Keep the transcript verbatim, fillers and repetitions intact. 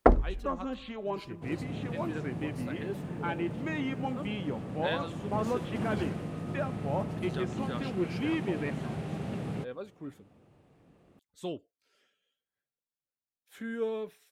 Doesn't she want a baby? She wants a baby, and it may even be your boss biologically. Therefore, it is something we live in the house. Was ich cool finde. So. Für